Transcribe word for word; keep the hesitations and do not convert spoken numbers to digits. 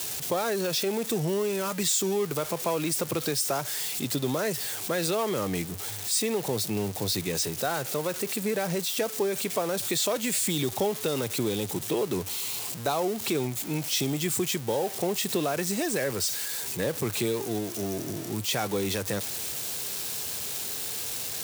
Faz, achei muito ruim, é um absurdo, vai pra Paulista protestar e tudo mais. Mas, ó, meu amigo, se não, cons- não conseguir aceitar, então vai ter que virar rede de apoio aqui pra nós, porque só de Filho, contando aqui o elenco todo, dá um quê? Um, um time de futebol com titulares e reservas, né? Porque o, o, o Thiago aí já tem a